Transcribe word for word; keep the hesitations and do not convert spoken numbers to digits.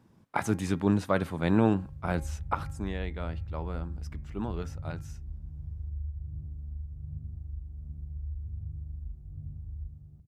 Also diese bundesweite Verwendung als achtzehnjähriger, ich glaube, es gibt Schlimmeres als